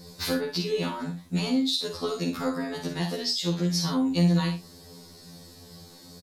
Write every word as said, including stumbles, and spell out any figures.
Fergus de Leon managed the clothing program at the Methodist Children's Home in the nineties.